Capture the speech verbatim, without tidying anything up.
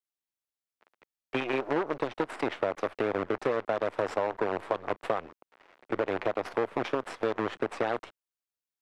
Die E U unterstützt die Schwarz auf deren Bitte bei der Versorgung von Opfern. Über den Katastrophenschutz werden Spezialteams